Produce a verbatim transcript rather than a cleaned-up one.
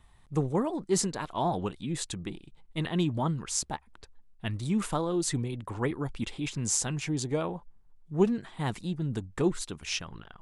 The world isn't at all what it used to be, in any one respect, and you fellows who made great reputations centuries ago wouldn't have even the ghost of a show now.